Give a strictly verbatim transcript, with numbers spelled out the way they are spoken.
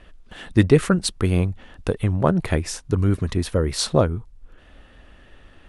The difference being that in one case the movement is very slow,